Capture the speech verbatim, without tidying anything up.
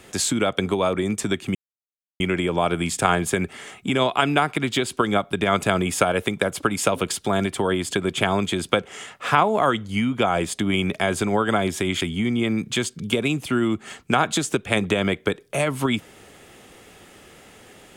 to suit up and go out into the community. community a lot of these times. And, you know, I'm not going to just bring up the downtown east side. I think that's pretty self-explanatory as to the challenges. But how are you guys doing as an organization, a union, just getting through not just the pandemic, but every